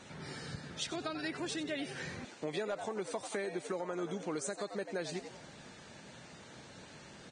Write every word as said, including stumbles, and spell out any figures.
Je suis content de décrocher une qualif. On vient d'apprendre le forfait de Florent Manodou pour le cinquante mètres nage libre.